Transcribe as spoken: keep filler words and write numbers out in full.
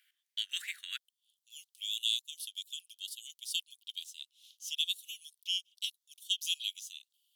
অৱশেষত মোৰ প্ৰিয় নায়কৰ ছবিখন দুবছৰৰ পিছত মুক্তি পাইছে। চিনেমাখনৰ মুক্তি এক উৎসৱ যেন লাগিছে।